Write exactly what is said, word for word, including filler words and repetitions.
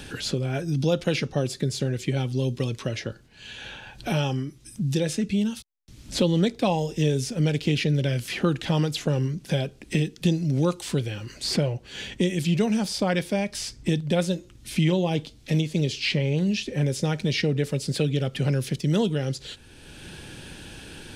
So that the blood pressure part's a concern if you have low blood pressure. Um, did I say P enough? So Lamictal is a medication that I've heard comments from that it didn't work for them. So if you don't have side effects, it doesn't feel like anything has changed, and it's not going to show difference until you get up to one hundred fifty milligrams.